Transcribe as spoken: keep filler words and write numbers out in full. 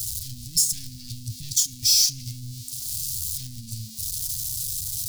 And this time I'll get to show you um,